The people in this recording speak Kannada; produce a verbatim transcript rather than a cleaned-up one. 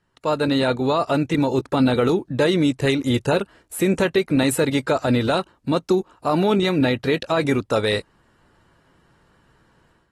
ಉತ್ಪಾದನೆಯಾಗುವ ಅಂತಿಮ ಉತ್ಪನ್ನಗಳು ಡೈಮೀಥೈಲ್ ಈಥರ್, ಸಿಂಥೆಟಿಕ್ ನೈಸರ್ಗಿಕ ಅನಿಲ ಮತ್ತು ಅಮೋನಿಯಂ ನೈಟ್ರೇಟ್ ಆಗಿರುತ್ತವೆ.